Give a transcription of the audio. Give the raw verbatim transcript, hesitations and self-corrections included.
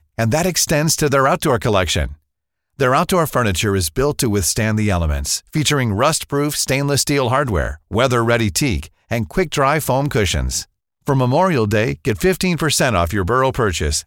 And that extends to their outdoor collection. Their outdoor furniture is built to withstand the elements, featuring rust-proof stainless steel hardware, weather-ready teak, and quick-dry foam cushions. For Memorial Day, get fifteen percent off your Burrow purchase